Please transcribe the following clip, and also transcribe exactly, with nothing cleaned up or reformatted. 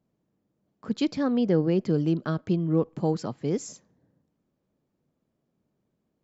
could you tell me the way to Lim Ah Pin Road Post Office